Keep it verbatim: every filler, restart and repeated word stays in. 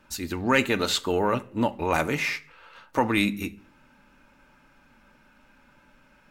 So he's a regular scorer, not lavish. Probably... He,